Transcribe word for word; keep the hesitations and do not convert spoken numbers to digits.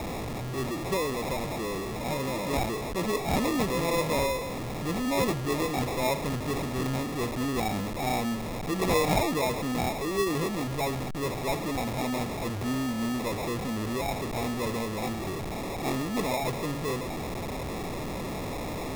Is it cold or saturated? I don't know. Yeah. Because I think it's more of a, this is more of a given I saw some disagreement with you on. Um, but you know, when I was watching that, it really hit me because I was reflecting on how much I do use like social media at the times I don't want to. And you know, I think that